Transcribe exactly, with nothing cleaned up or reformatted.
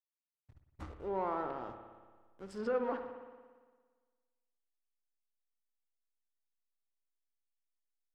哇，那是什么？